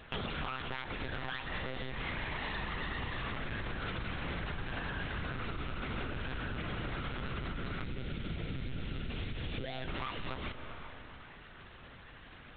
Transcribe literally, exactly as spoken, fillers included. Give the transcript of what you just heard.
On back to the right, please. Red light.